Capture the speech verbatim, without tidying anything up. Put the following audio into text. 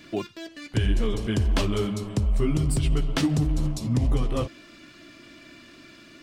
Und B R B-Hallen füllen sich mit Blut, Nougat